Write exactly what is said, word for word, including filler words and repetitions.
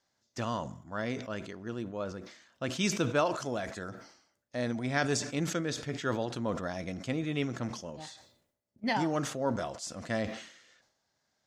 dumb, right? Like it really was like, like he's the belt collector and we have this infamous picture of Ultimo Dragon. Kenny didn't even come close. Yeah. No. He won four belts. Okay.